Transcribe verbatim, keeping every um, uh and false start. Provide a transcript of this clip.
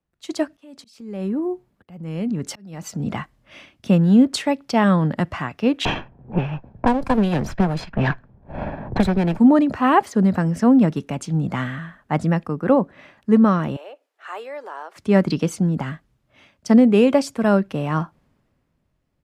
추적해 주실래요? 라는 요청이었습니다. Can you track down a package? 네, 깜깜이 연습해 보시고요. 조정연의 굿모닝 팝스 오늘 방송 여기까지입니다. 마지막 곡으로 르마의 Higher Love 띄워드리겠습니다. 저는 내일 다시 돌아올게요.